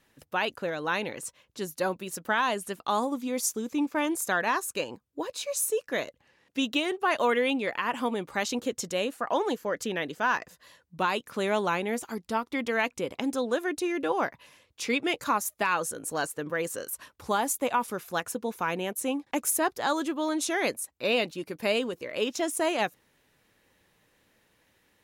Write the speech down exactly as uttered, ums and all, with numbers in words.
With Byte clear aligners, just don't be surprised if all of your sleuthing friends start asking, "What's your secret?" Begin by ordering your at-home impression kit today for only fourteen ninety-five. Byte clear aligners are doctor-directed and delivered to your door. Treatment costs thousands less than braces. Plus, they offer flexible financing, accept eligible insurance, and you can pay with your H S A F.